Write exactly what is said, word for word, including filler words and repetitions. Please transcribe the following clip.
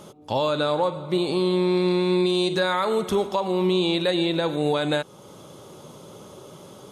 قال رب إني دعوت قومي ليلا ونهارا